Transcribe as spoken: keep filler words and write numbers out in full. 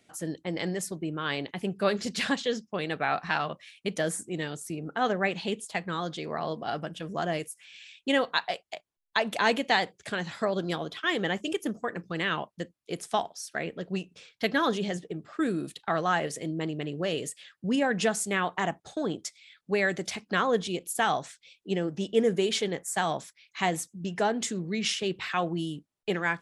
And, and, and this will be mine. I think going to Josh's point about how it does, you know, seem, oh, the right hates technology. We're all a bunch of Luddites. You know, I, I, I get that kind of hurled at me all the time. And I think it's important to point out that it's false, right? Like we, technology has improved our lives in many, many ways. We are just now at a point where the technology itself, you know, the innovation itself has begun to reshape how we interact